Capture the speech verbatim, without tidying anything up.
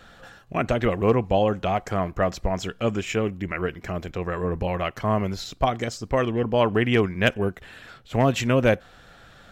I want to talk to you about Rotoballer dot com, proud sponsor of the show. I do my written content over at Rotoballer dot com, and this podcast is a part of the Rotoballer Radio Network. So I want to let you know that